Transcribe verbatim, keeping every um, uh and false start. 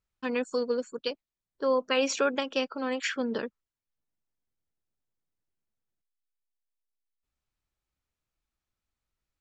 ধরনের ফুলগুলো ফুটে। তো প্যারিস রোড নাকি এখন অনেক সুন্দর।